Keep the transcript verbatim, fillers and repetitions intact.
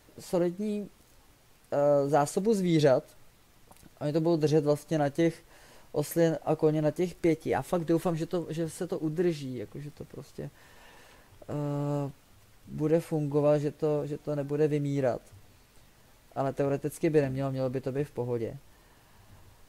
solidní uh, zásobu zvířat. Oni to budou držet vlastně na těch oslin a koně na těch pěti. Já fakt doufám, že, to, že se to udrží, jakože to prostě uh, bude fungovat, že to, že to nebude vymírat. Ale teoreticky by nemělo, mělo by to být v pohodě.